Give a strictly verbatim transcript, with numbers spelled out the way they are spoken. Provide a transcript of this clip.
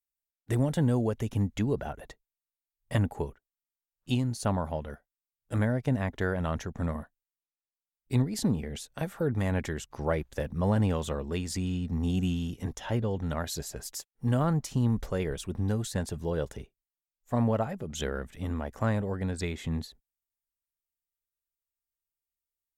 They want to know what they can do about it." End quote. Ian Somerhalder, American actor and entrepreneur. In recent years, I've heard managers gripe that millennials are lazy, needy, entitled narcissists, non-team players with no sense of loyalty. From what I've observed in my client organizations,